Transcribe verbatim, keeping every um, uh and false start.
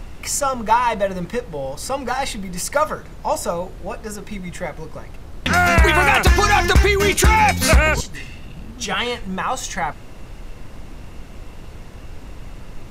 some guy better than Pitbull. Some guy should be discovered. Also, what does a Pee-wee trap look like? We forgot to put up the Pee-wee traps! Giant mouse trap.